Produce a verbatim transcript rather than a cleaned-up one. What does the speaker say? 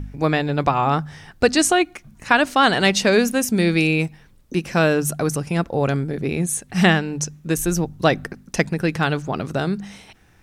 women in a bar, but just like kind of fun. And I chose this movie because I was looking up autumn movies, and this is like technically kind of one of them.